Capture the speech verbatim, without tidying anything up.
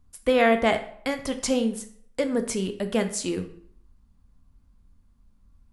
there that entertains enmity against you.